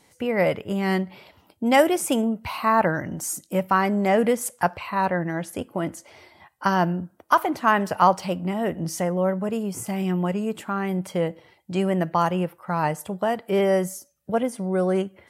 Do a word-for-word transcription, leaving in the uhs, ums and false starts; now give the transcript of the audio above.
Spirit and noticing patterns. If I notice a pattern or a sequence, um, oftentimes I'll take note and say, Lord, what are you saying? What are you trying to do in the body of Christ? What is, what is really